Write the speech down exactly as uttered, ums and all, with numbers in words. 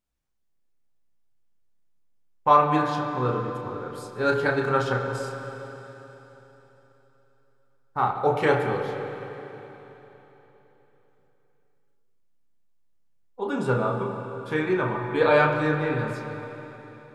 Farmville çakmaları büyük ihtimalle veririz. Ya da kendi Crush çakması. Ha, okey atıyorlar. O da güzel abi. Şey değil ama. Bir ayağın player değil yani.